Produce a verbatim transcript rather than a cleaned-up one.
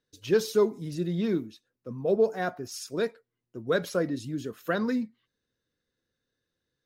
It's just so easy to use. The mobile app is slick. The website is user-friendly.